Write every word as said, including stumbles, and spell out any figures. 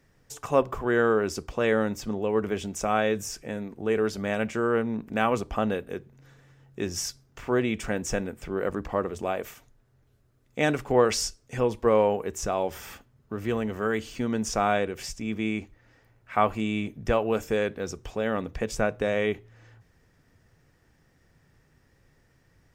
club career as a player in some of the lower division sides, and later as a manager, and now as a pundit, it is pretty transcendent through every part of his life. And of course, Hillsborough itself, revealing a very human side of Stevie, how he dealt with it as a player on the pitch that day.